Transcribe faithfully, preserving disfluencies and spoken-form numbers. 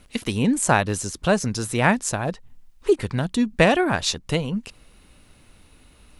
If the inside is as pleasant as the outside, we could not do better, I should think.